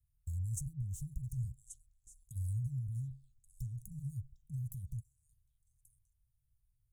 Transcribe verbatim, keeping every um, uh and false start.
മാനേജറെ ഭീഷണിപ്പെടുത്തുന്നു. അയാളുടെ മുറിയിൽ തോക്കുണ്ടെന്ന് ഞാൻ കേട്ടു.